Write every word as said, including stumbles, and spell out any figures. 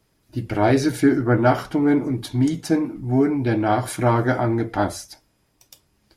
Die Preise für Übernachtungen und Mieten wurden der Nachfrage angepasst.